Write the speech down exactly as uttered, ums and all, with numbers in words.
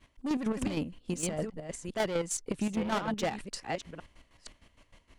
"Leave it with me," he said. "That is, if you do not object."